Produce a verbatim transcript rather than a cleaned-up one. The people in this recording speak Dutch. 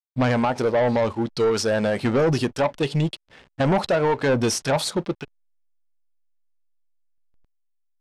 Maar hij maakte dat allemaal goed door zijn uh, geweldige traptechniek. Hij mocht daar ook uh, de strafschoppen